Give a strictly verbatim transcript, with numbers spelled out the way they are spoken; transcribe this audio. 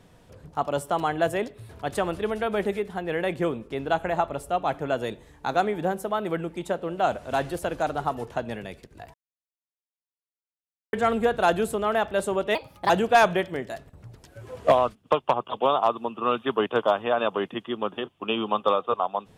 हा प्रस्ताव मांडला जाईल। आजच्या मंत्रिमंडळ बैठकीत हा निर्णय घेऊन केंद्राकडे हा प्रस्ताव पाठवला जाईल। आगामी विधानसभा निवडणुकीच्या तोंडावर राज्य सरकारने हा मोठा निर्णय घेतलाय। जाणून घेऊयात, राजू सोनावणे आपल्या सोबत आहे। राजू, काय अपडेट मिळत आहे? पाहता आपण आज मंत्रिमंडळाची बैठक आहे आणि या बैठकीमध्ये पुणे विमानतळाचं नामांतर